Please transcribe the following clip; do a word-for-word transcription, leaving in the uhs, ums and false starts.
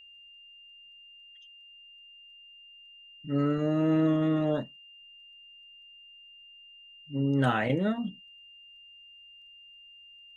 Mm, nein.